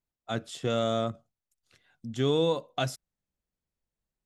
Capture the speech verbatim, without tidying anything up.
अच्छा, जो